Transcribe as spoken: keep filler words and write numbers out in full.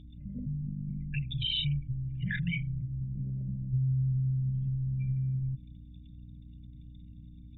Un guichet fermé.